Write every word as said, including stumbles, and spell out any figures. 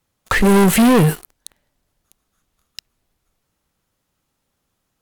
Clear view.